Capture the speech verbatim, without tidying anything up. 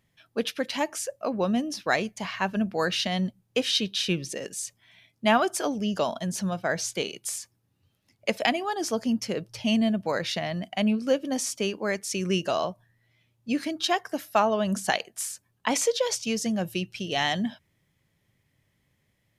which protects a woman's right to have an abortion if she chooses. Now it's illegal in some of our states. If anyone is looking to obtain an abortion and you live in a state where it's illegal, you can check the following sites. I suggest using a V P N.